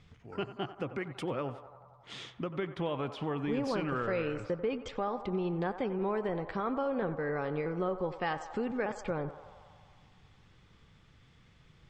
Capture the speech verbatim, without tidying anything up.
The Big twelve. The Big twelve, that's where the we incinerator want the phrase, is. The Big twelve, to mean nothing more than a combo number on your local fast food restaurant.